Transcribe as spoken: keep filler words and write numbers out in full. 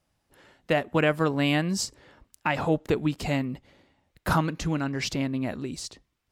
that whatever lands, I hope that we can come to an understanding at least.